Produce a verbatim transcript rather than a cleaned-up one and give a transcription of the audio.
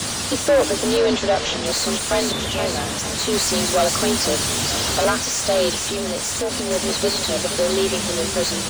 He thought that the new introduction was some friend of the romance, the two seemed well acquainted. The latter stayed a few minutes talking with his visitor before leaving him in prison.